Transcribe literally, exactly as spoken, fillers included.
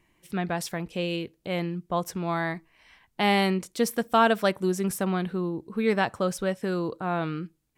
my best friend Kate in Baltimore. And just the thought of like losing someone who who you're that close with, who um